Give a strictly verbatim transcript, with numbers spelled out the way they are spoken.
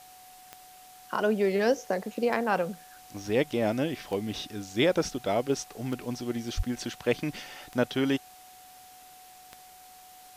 Hallo Julius, danke für die Einladung. Sehr gerne. Ich freue mich sehr, dass du da bist, um mit uns über dieses Spiel zu sprechen. Natürlich